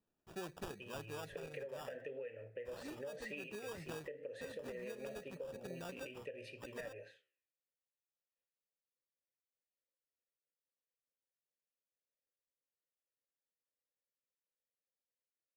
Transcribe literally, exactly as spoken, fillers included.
y eso creo bastante bueno, pero si no, sí existen procesos de diagnóstico multi- interdisciplinarios.